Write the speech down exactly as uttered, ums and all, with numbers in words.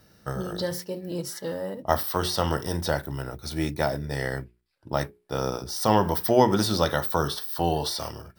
You er, just getting used to it. our first summer in Sacramento 'cause we had gotten there, like, the summer before, but this was, like, our first full summer.